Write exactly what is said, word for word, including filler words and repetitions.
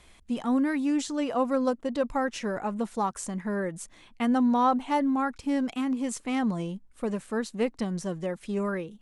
The owner usually overlooked the departure of the flocks and herds, and the mob had marked him and his family for the first victims of their fury.